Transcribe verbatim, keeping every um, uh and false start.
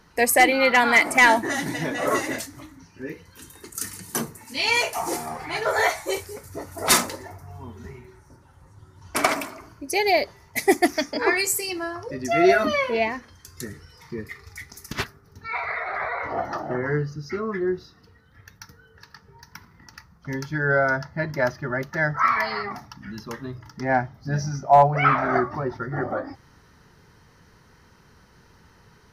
They're setting it on that towel. Okay. Ready? Nick! Oh, man. You did it. I already see, Mom. Did you video? Yeah. Okay, good. There's the cylinders. Here's your uh, head gasket right there. This whole thing? Yeah, this is all we need to replace right here, but